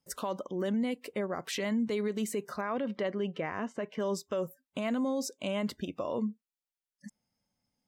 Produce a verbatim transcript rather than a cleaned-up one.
It's called limnic eruption. They release a cloud of deadly gas that kills both animals and people.